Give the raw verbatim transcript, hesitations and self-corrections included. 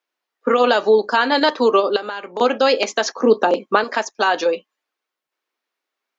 Pro la vulkana naturo la marbordoj estas krutaj, mankas plaĝoj.